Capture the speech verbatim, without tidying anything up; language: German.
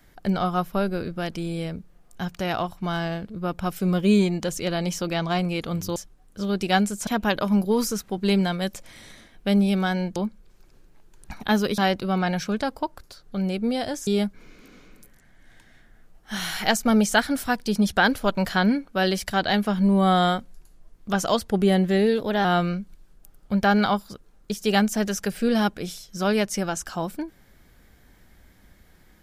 In eurer Folge über die, habt ihr ja auch mal über Parfümerie, dass ihr da nicht so gern reingeht und so. So die ganze Zeit. Ich habe halt auch ein großes Problem damit, wenn jemand, also ich halt über meine Schulter guckt und neben mir ist, die erstmal mich Sachen fragt, die ich nicht beantworten kann, weil ich gerade einfach nur was ausprobieren will oder und dann auch ich die ganze Zeit das Gefühl habe, ich soll jetzt hier was kaufen.